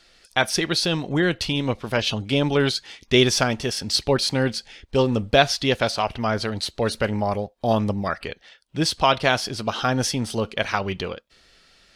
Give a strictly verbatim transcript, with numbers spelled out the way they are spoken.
At SaberSim, we're a team of professional gamblers, data scientists, and sports nerds building the best D F S optimizer and sports betting model on the market. This podcast is a behind-the-scenes look at how we do it.